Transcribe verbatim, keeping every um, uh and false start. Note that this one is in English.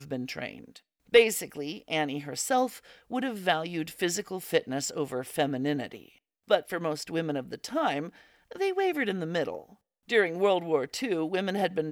been trained. Basically, Annie herself would have valued physical fitness over femininity. But for most women of the time, they wavered in the middle. During World War Two, women had been